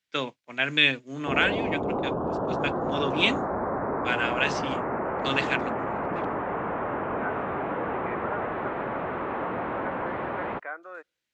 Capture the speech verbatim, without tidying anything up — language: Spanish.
ponerme un horario, yo creo que después me acomodo bien para ahora sí no dejarlo como mortal. Claro, porque bueno, dedicando de